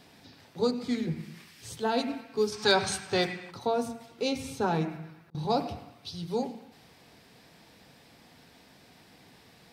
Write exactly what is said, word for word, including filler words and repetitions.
Recul, slide, coaster, step, cross et side. Rock, pivot.